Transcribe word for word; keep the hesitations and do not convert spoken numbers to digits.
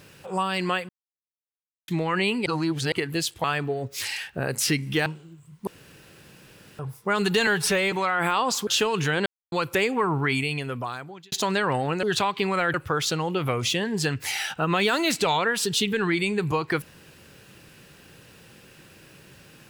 line might be morning. We look at this Bible uh, together. Around the dinner table at our house with children, what they were reading in the Bible just on their own. They were talking with our personal devotions. And uh, my youngest daughter said she'd been reading the book of